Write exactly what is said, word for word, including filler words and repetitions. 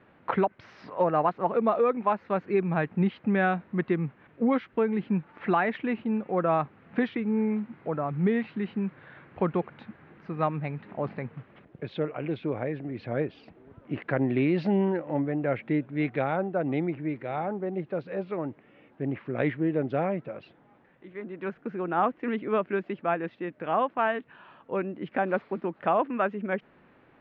Klops oder was auch immer, irgendwas, was eben halt nicht mehr mit dem ursprünglichen fleischlichen oder fischigen oder milchlichen Produkt zusammenhängt, ausdenken. Es soll alles so heißen, wie es heißt. Ich kann lesen und wenn da steht vegan, dann nehme ich vegan, wenn ich das esse, und wenn ich Fleisch will, dann sage ich das. Ich finde die Diskussion auch ziemlich überflüssig, weil es steht drauf halt und ich kann das Produkt kaufen, was ich möchte.